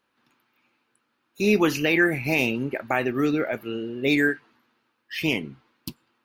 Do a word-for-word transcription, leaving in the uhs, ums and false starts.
He was later hanged by the ruler of Later Qin.